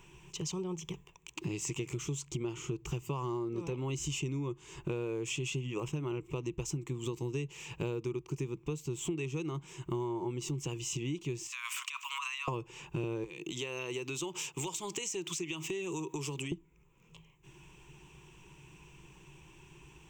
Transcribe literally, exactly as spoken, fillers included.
situation de handicap. Et c'est quelque chose qui marche très fort, hein, notamment ouais. ici chez nous, euh, chez, chez Vivre F M. Hein, la plupart des personnes que vous entendez euh, de l'autre côté de votre poste sont des jeunes hein, en, en mission de service civique. C'est le cas pour moi d'ailleurs euh, il y a, il y a deux ans. Vous ressentez tous ces bienfaits aujourd'hui ?